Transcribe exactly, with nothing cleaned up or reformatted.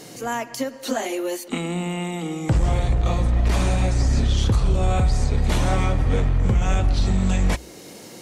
Like to play with mm, rite of passage, classic habit, imagining